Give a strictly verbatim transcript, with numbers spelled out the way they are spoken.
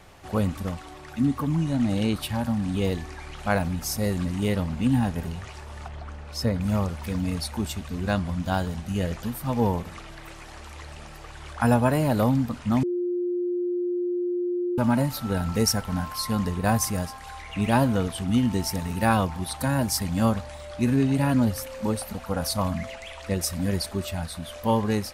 Encuentro, en mi comida me echaron hiel, para mi sed me dieron vinagre. Señor, que me escuche tu gran bondad el día de tu favor. Alabaré al hombre, no clamaré su grandeza con acción de gracias. Mirad a los humildes y alegraos, buscad al Señor y revivirá vuestro corazón. Que el Señor escucha a sus pobres